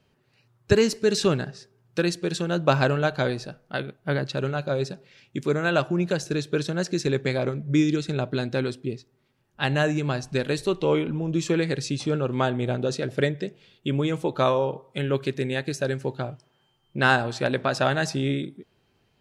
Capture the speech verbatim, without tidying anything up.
Tres personas, tres personas bajaron la cabeza, agacharon la cabeza y fueron a las únicas tres personas que se le pegaron vidrios en la planta de los pies. A nadie más. De resto, todo el mundo hizo el ejercicio normal, mirando hacia el frente y muy enfocado en lo que tenía que estar enfocado. Nada, o sea, le pasaban así